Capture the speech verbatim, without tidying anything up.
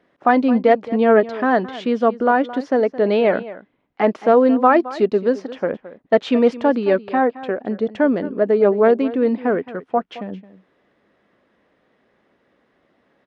Finding death near at hand, she is obliged to select an heir, and so invites you to visit her, that she may study your character and determine whether you are worthy to inherit her fortune.